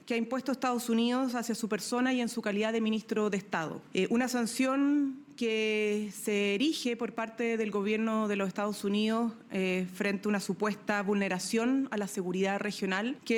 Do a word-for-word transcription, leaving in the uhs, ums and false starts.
que ha impuesto Estados Unidos hacia su persona y en su calidad de ministro de Estado. Eh, una sanción que se erige por parte del gobierno de los Estados Unidos eh, frente a una supuesta vulneración a la seguridad regional que